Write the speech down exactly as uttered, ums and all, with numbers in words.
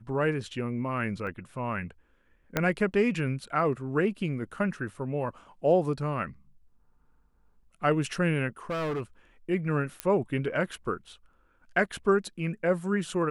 brightest young minds I could find, and I kept agents out raking the country for more all the time. I was training a crowd of ignorant folk into experts, experts in every sort